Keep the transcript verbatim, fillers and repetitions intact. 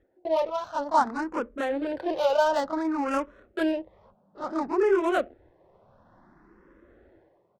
กลัวด้วยครั้งก่อนมันกดไปแล้วมันขึ้นเออร์อะไรก็ไม่รู้แล้วมันหนูก็ไม่รู้แบบ